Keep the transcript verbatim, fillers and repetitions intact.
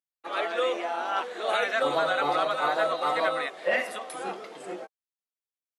lo, lo,